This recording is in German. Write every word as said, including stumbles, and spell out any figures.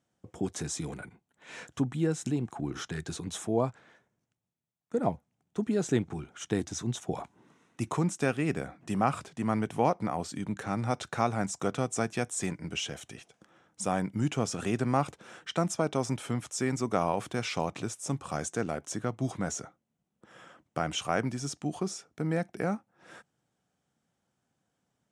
Prozessionen. Tobias Lehmkuhl stellt es uns vor. Genau, Tobias Lehmkuhl stellt es uns vor. Die Kunst der Rede, die Macht, die man mit Worten ausüben kann, hat Karl-Heinz Göttert seit Jahrzehnten beschäftigt. Sein Mythos Redemacht stand zweitausendfünfzehn sogar auf der Shortlist zum Preis der Leipziger Buchmesse. Beim Schreiben dieses Buches bemerkt er: